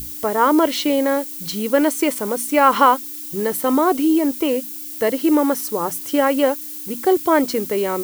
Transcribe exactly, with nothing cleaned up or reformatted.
परामर्शेन जीवनस्य समस्याः न समाधीयन्ते तर्हि मम स्वास्थ्याय विकल्पान् चिन्तयामि।